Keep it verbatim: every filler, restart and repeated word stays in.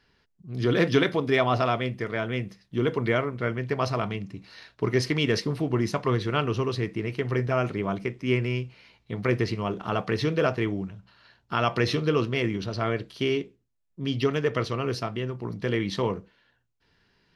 Yo le, yo le pondría más a la mente, realmente. Yo le pondría realmente más a la mente. Porque es que, mira, es que un futbolista profesional no solo se tiene que enfrentar al rival que tiene enfrente, sino al- a la presión de la tribuna, a la presión de los medios, a saber que millones de personas lo están viendo por un televisor.